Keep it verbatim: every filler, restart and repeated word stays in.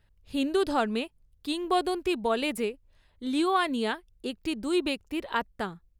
হিন্দুধর্মে, কিংবদন্তি বলে যে লিওয়ানিয়া একটি দুই ব্যক্তির আত্মা।